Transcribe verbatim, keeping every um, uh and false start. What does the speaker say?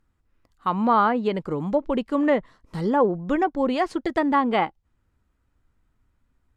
அம்மா எனக்கு ரொம்ப பிடிக்கும்னு நல்லா உப்பின பூரியா சுட்டு தந்தாங்க.